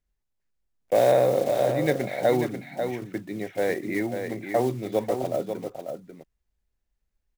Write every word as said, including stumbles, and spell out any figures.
فادينا بنحاول نشوف الدنيا فيها ايه، وبنحاول نظبط على قد ما